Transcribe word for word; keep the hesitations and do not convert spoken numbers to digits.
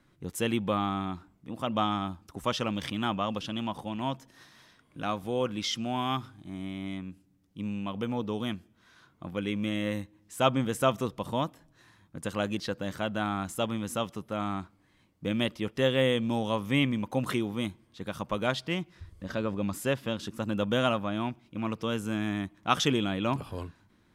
יוצא לי במיוחד בתקופה של המכינה, בארבע שנים האחרונות, לעבוד, לשמוע עם הרבה מאוד הורים, אבל עם סבים וסבתות פחות, וצריך להגיד שאתה אחד הסבים וסבתות באמת יותר מעורבים ממקום חיובי, שככה פגשתי. דרך אגב, גם הספר, שקצת נדבר עליו היום, אם אני לא טועה, זה אח שלי לי, לא? נכון.